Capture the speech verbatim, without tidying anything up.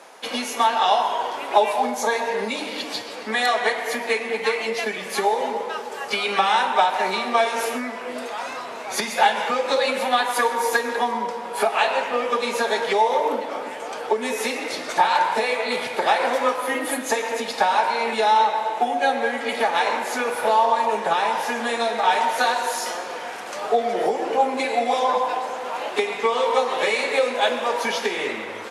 Diesmal auch auf unsere nicht mehr wegzudenkende Institution, die Mahnwache, hinweisen. Sie ist ein Bürgerinformationszentrum für alle Bürger dieser Region und es sind tagtäglich dreihundertfünfundsechzig Tage im Jahr unermüdliche Einzelfrauen und Einzelmänner im Einsatz, um rund um die Uhr den Bürgern Rede und Antwort zu stehen.